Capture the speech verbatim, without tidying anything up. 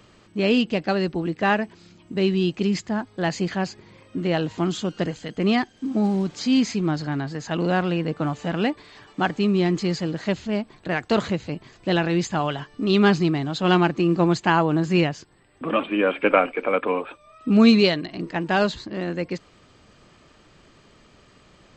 De ahí que acabe de publicar Baby y Krista, las hijas de Alfonso trece. Tenía muchísimas ganas de saludarle y de conocerle. Martín Bianchi es el jefe, redactor jefe de la revista Hola, ni más ni menos. Hola Martín, ¿cómo está? Buenos días. Buenos días, ¿qué tal? ¿Qué tal a todos? Muy bien, encantados eh, de que